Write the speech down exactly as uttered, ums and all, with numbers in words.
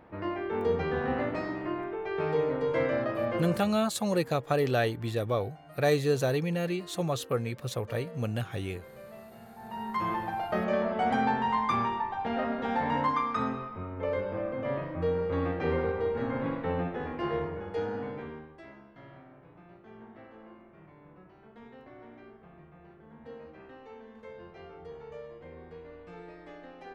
नोंथाङा संरैखा फारिलाइ बिजाबाव रायजो जारिमिनारि समाजफोरनि फोसावथाय मोननो हायो।